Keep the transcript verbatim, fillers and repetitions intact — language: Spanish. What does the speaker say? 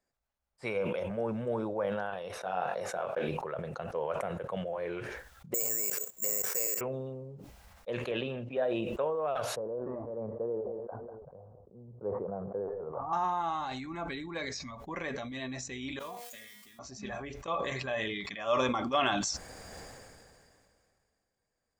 Sí, es, es muy, muy buena esa, esa película. Me encantó bastante como él, desde, desde ser un, el que limpia y todo, a ser el gerente de ventas. Impresionante, de verdad. Ah, y una película que se me ocurre también en ese hilo, eh, que no sé si la has visto, es la del creador de McDonald's.